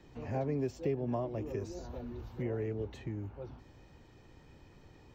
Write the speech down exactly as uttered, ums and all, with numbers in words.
Having this stable mount like this, we are able to